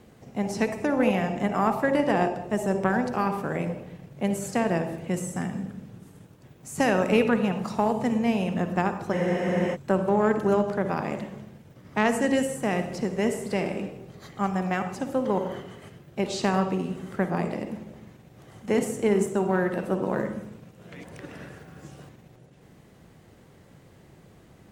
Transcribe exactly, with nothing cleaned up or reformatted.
and took the ram and offered it up as a burnt offering instead of his son. So Abraham called the name of that place, "The Lord will provide." As it is said to this day, "On the mount of the Lord it shall be provided." This is the word of the Lord.